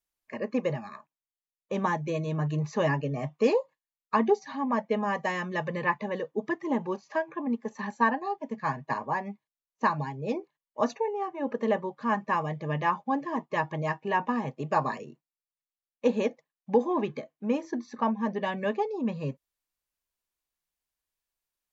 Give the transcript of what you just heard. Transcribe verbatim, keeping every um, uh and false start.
කර තිබෙනවා. එම අධ්‍යයනය මගින් සොයාගෙන ඇත්තේ අඩු සහ මධ්‍යම ආදායම් ලබන රටවල උපත ලැබූ සංක්‍රමණික සහ සරණාගත කාන්තාවන් සාමාන්‍යයෙන් ඔස්ට්‍රේලියාවේ උපත ලැබූ කාන්තාවන්ට වඩා හොඳ අධ්‍යාපනයක් ලබා ඇති බවයි. එහෙත් බොහෝ විට මේ සුදුසුකම් හඳුනා නොගැනීම හේතු